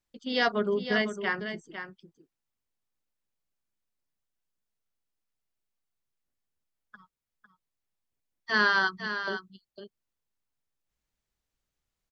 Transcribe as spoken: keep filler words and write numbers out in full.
थी या थी या वडोदरा स्कैम वडोदरा की थी? स्कैम की थी? हाँ बिल्कुल हाँ बिल्कुल।